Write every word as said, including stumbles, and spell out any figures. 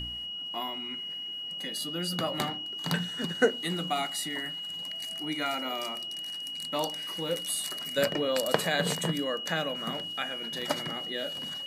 Um, okay, so there's the belt mount. In the box here, we got uh, belt clips that will attach to your paddle mount. I haven't taken them out yet.